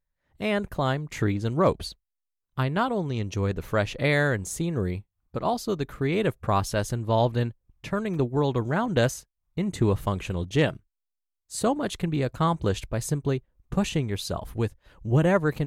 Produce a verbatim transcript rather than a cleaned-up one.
and climb trees and ropes. I not only enjoy the fresh air and scenery, but also the creative process involved in turning the world around us into a functional gym. So much can be accomplished by simply pushing yourself with whatever can